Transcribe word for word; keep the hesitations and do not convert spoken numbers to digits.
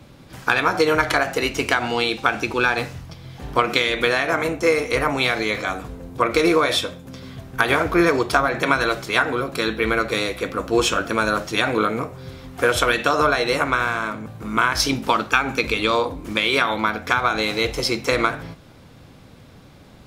Además tenía unas características muy particulares, porque verdaderamente era muy arriesgado. ¿Por qué digo eso? A Johan Cruyff le gustaba el tema de los triángulos, que es el primero que, que propuso el tema de los triángulos, ¿no? Pero sobre todo la idea más, más importante que yo veía o marcaba de, de este sistema